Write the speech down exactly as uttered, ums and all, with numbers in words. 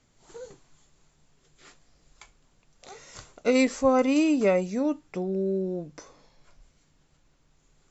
эйфория ютуб